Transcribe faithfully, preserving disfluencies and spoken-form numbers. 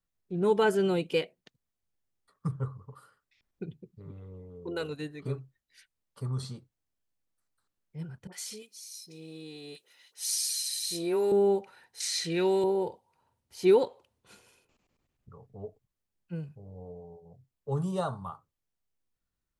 イノバズの池。こんなの出てくる。毛虫。え、私、し、塩、塩、塩。お、うん。お、鬼ヤンマ。